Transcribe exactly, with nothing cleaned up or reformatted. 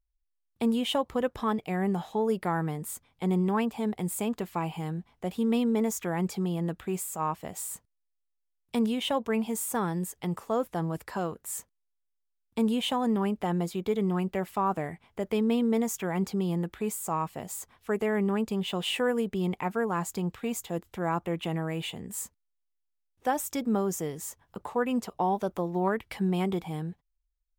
And you shall put upon Aaron the holy garments, and anoint him and sanctify him, that he may minister unto me in the priest's office. And you shall bring his sons, and clothe them with coats. And you shall anoint them as you did anoint their father, that they may minister unto me in the priest's office, for their anointing shall surely be an everlasting priesthood throughout their generations. Thus did Moses, according to all that the Lord commanded him.